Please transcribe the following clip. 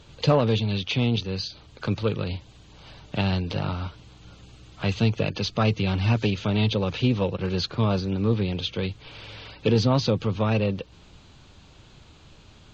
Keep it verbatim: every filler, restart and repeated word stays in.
Television has changed this completely, and uh, I think that despite the unhappy financial upheaval that it has caused in the movie industry, it has also provided